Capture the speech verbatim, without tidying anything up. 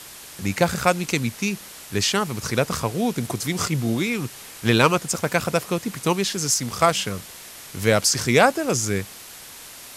אני אקח אחד מכם איתי לשם, ובתחילת החרות הם כותבים חיבורים ללמה אתה צריך לקחת דווקא אותי, פתאום יש איזו שמחה שם. והפסיכיאטר הזה,